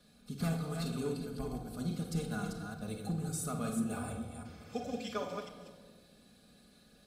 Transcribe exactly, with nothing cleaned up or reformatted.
Kikao cha leo kimepangwa kufanyika tena tarehe kumi na saba Julai, huku kikao